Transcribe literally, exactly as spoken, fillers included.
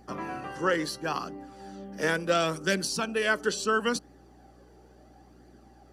Praise God. And uh, then Sunday after service,